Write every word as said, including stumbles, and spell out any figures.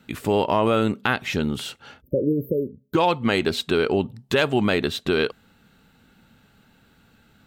for our own actions. But we say God made us do it, or devil made us do it.